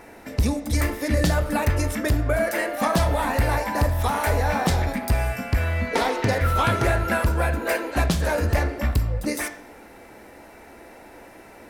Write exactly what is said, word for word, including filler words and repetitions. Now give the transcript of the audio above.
You can feel the love like it's been burning for a while, like that fire. Like that fire, now run and that tell them this.